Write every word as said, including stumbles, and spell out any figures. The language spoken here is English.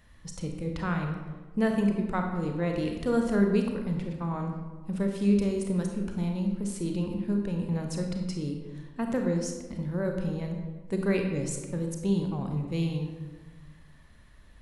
Just take their time. Nothing could be properly ready till the third week were entered on, and for a few days they must be planning, proceeding, and hoping in uncertainty, at the risk, in her opinion, the great risk of its being all in vain.